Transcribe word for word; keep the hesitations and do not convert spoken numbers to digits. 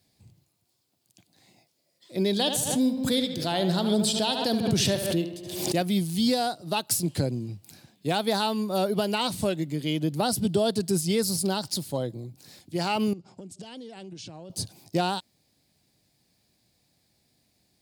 In den letzten Predigtreihen haben wir uns stark damit beschäftigt, ja, wie wir wachsen können. Ja, wir haben äh, über Nachfolge geredet. Was bedeutet es, Jesus nachzufolgen? Wir haben uns Daniel angeschaut, ja,